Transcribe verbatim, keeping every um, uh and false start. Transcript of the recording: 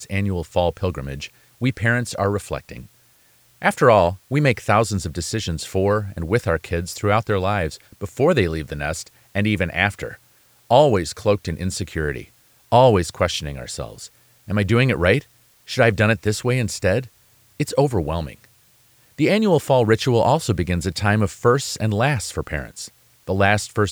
annual fall pilgrimage, we parents are reflecting. After all, we make thousands of decisions for and with our kids throughout their lives, before they leave the nest and even after, always cloaked in insecurity, always questioning ourselves. Am I doing it right? Should I have done it this way instead? It's overwhelming. The annual fall ritual also begins a time of firsts and lasts for parents. The last first